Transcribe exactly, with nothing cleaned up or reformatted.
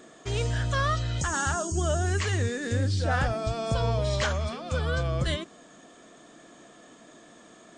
I was in shock. So shocked.